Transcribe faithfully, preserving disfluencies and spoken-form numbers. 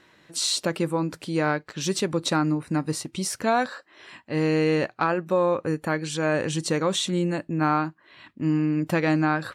takie wątki jak życie bocianów na wysypiskach albo także życie roślin na terenach